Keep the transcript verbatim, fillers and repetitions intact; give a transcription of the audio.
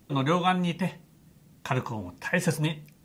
の両岸にいて、家族を大切に